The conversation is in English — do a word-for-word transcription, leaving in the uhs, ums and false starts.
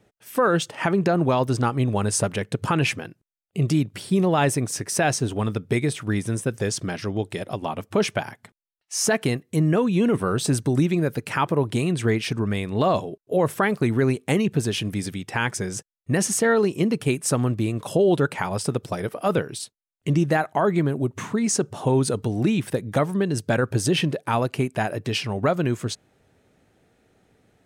First, having done well does not mean one is subject to punishment. Indeed, penalizing success is one of the biggest reasons that this measure will get a lot of pushback. Second, in no universe is believing that the capital gains rate should remain low, or frankly, really any position vis-a-vis taxes, necessarily indicate someone being cold or callous to the plight of others. Indeed, that argument would presuppose a belief that government is better positioned to allocate that additional revenue for